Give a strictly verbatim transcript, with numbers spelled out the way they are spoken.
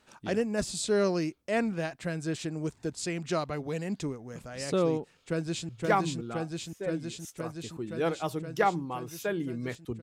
Yeah. I didn't necessarily end that transition with the same job I went into it with. I actually so, transition, transition, transition, transition, transition, transition. Alltså gammal säljmetod